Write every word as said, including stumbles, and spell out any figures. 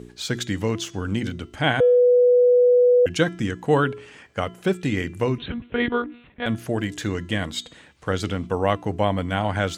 sixty votes were needed to pass, reject the accord, got fifty-eight votes in favor and forty-two against. President Barack Obama now has